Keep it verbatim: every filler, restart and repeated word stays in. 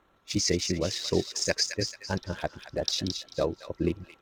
She said she was so exhausted and unhappy that she thought of leaving.